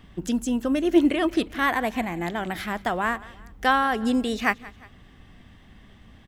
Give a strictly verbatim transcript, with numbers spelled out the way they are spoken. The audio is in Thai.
จริงๆก็ไม่ได้เป็นเรื่องผิดพลาดอะไรขนาดนั้นหรอกนะคะแต่ว่าก็ยินดีค่ะ